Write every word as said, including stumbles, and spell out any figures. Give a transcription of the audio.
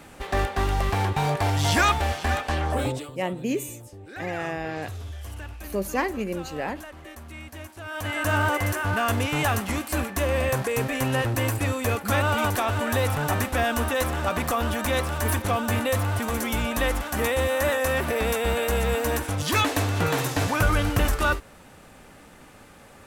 Yani biz eee, sosyal bilimciler